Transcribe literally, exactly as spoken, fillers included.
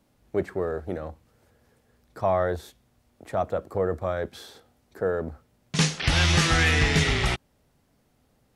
which were, you know, cars, chopped up quarter pipes, curb. Memory.